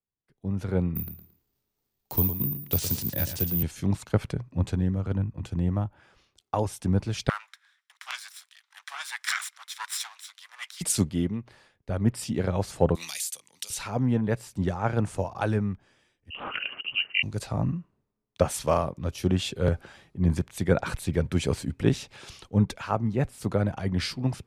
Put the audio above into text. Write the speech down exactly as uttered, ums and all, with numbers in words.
unseren Kunden, das sind in erster Linie Führungskräfte, Unternehmerinnen, Unternehmer aus dem Mittelstand, Impulse zu geben, Impulse, Kraft, Motivation zu geben, Energie zu geben, damit sie ihre Herausforderungen meistern. Und das haben wir in den letzten Jahren vor allem getan. Das war natürlich äh, in den siebzigern, achtzigern durchaus üblich und haben jetzt sogar eine eigene Schulungs-